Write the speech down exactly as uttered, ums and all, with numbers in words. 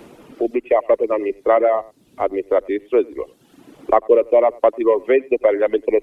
publice aflate în administrarea administrației străzilor. La curățarea spațiilor verzi de pe aliamentele